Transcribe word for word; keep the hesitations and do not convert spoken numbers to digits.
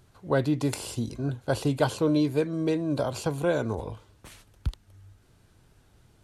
Wedi dydd Llun, felly gallwn ni ddim mynd â'r llyfrau yn ôl.